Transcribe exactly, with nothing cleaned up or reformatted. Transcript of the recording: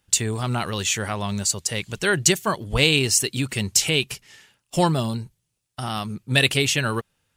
two. I'm not really sure how long this will take, but there are different ways that you can take hormone um, medication or